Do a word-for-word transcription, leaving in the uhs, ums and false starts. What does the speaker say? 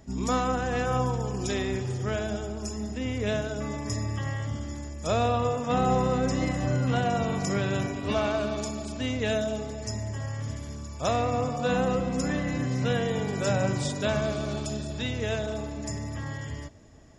My only friend, the end of our elaborate plans, the end of everything that stands, the end